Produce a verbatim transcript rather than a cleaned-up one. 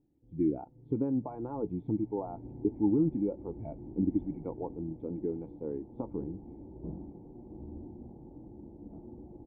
to do that. So then, by analogy, some people ask, if we're willing to do that for a pet, and because we do not want them to undergo unnecessary suffering,